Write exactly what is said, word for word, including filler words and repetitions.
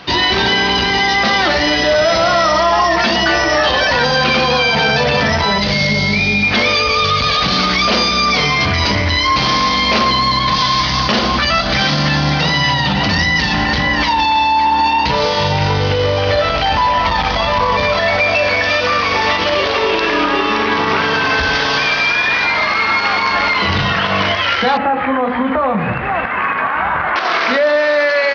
Chiar s-ați cunoscut-o?